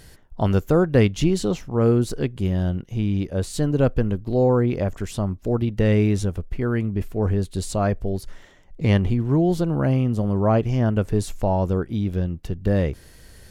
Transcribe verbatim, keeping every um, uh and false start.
On the third day, Jesus rose again. He ascended up into glory after some forty days of appearing before his disciples, and he rules and reigns on the right hand of his Father even today.